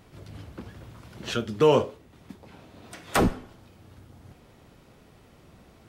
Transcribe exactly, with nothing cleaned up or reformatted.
Shut the door.